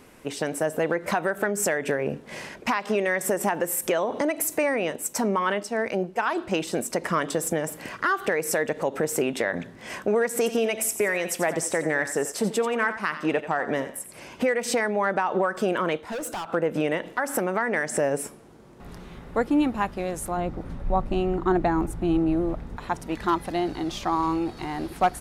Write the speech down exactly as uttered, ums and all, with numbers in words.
patients as they recover from surgery. PACU nurses have the skill and experience to monitor and guide patients to consciousness after a surgical procedure. We're seeking experienced registered nurses to join our PACU departments. Here to share more about working on a post-operative unit are some of our nurses. Working in PACU is like walking on a balance beam. You have to be confident and strong and flexible.